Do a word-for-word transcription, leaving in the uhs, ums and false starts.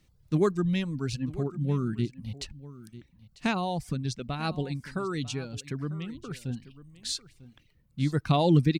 The word remember is an important word, isn't it? How often does the Bible encourage us to remember things? Do you recall Leviticus